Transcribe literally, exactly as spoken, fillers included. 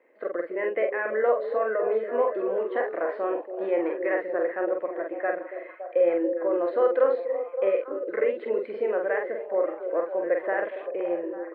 Nuestro presidente AMLO son lo mismo y mucha razón tiene. Gracias, Alejandro, por platicar eh, con nosotros. Eh, Rich, muchísimas gracias por, por conversar eh,